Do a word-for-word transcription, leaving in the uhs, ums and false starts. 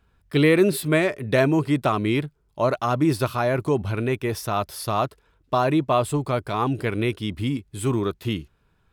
Clearance میں ڈیموں کی تعمیر اور آبی ذخائر کو بھرنے کے ساتھ ساتھ پاری پاسوں کا کام کرنے کی بھی ضرورت تھی۔